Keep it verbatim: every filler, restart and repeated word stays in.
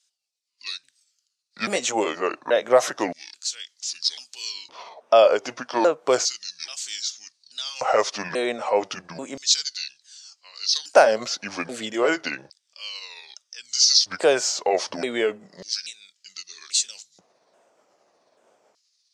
like image work, right? Like graphical work. Like, for example, uh, a typical person in the office would now have to learn how to do image editing, uh, and sometimes even video editing. Uh, and this is because of the way we are moving in, in the direction of